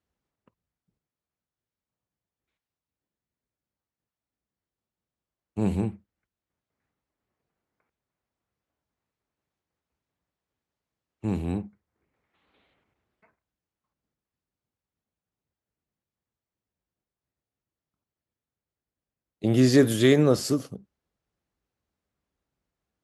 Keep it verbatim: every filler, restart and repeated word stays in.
Hı hı. Hı hı. İngilizce düzeyin nasıl?